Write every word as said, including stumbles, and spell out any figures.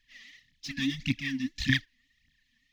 C'est vraiment quelqu'un de très